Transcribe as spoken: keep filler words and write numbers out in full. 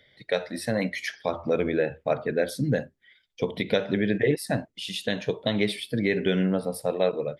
Dikkatliysen en küçük farkları bile fark edersin de. Çok dikkatli biri değilsen iş işten çoktan geçmiştir, geri dönülmez hasarlar bırakır.